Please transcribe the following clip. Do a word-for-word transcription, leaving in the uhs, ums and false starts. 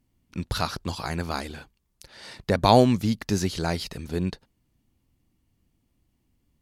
in Pracht noch eine Weile. Der Baum wiegte sich leicht im Wind,